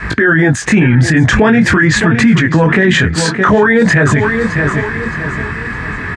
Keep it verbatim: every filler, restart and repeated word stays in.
experienced teams in twenty-three strategic locations. Corient has